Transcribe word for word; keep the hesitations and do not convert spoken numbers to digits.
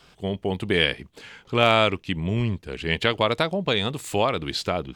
com ponto b r. Claro que muita gente agora está acompanhando fora do estado